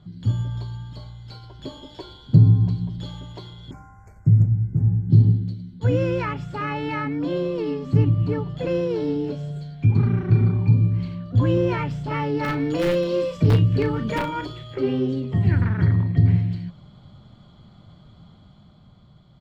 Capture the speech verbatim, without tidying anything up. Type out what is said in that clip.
We are Siamese, if you please. We are Siamese, if you don't please.